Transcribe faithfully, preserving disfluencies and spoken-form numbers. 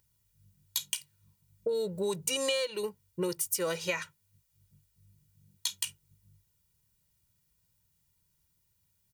Ugwu dị n'elu n'etiti ọhịa.